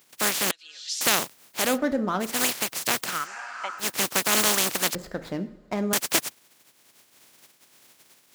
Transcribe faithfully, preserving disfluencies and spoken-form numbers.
version of you. So head over to mommy family fix dot com and you can click on the link in the description and let's get